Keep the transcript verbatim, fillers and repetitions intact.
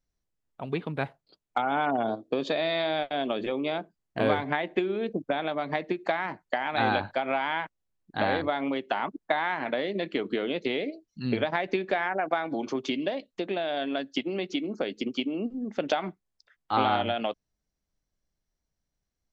Ông biết không ta? À, tôi sẽ nói dấu nhá. Ừ. Vàng hai mươi tư thực ra là vàng hai mươi tư K, K này à. là carat. Đấy, à. vàng mười tám K, đấy, nó kiểu kiểu như thế. Ừ. Thực ra hai mươi tư K là vàng bốn số chín đấy, tức là là chín mươi chín phẩy chín chín phần trăm à. là là nó